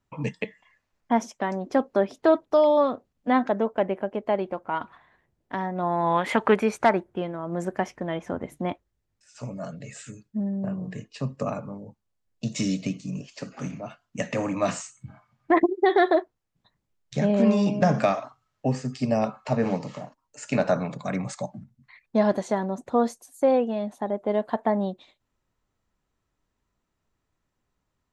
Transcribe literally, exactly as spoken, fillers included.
ね。確かに、ちょっと人となんかどっか出かけたりとか、あのー食事したりっていうのは難しくなりそうですね。そうなんです。うん。なので、ちょっとあの、一時的にちょっと今やっております。え逆になんー、かお好きな食べ物とか、好きな食べ物とかありますか？いや、私、あの、糖質制限されてる方に